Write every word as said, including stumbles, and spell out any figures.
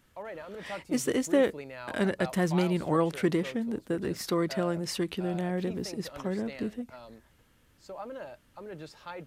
Is, is there a, a Tasmanian oral tradition that the, the storytelling, the circular narrative is, is part of, do you think? Um, so I'm going to I'm going to just hide